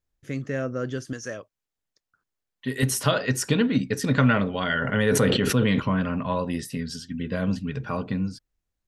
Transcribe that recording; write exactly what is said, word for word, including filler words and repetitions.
think they'll they'll just miss out? It's tough. It's gonna be. It's gonna come down to the wire. I mean, it's like you're flipping a coin on all these teams. It's gonna be them. It's gonna be the Pelicans.